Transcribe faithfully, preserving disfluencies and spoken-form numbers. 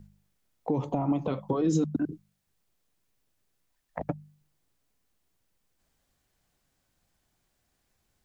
cortar muita coisa, né?